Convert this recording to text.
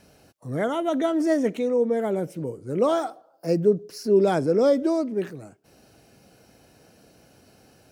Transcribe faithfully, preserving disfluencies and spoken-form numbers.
אומר רבא גם זה, זה כאילו אומר על עצמו. זה לא עדות פסולה, זה לא עדות בכלל.